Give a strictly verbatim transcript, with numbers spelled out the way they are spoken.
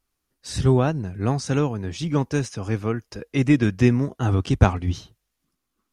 Sloane lance alors une gigantesque révolte aidé de démons invoqués par lui.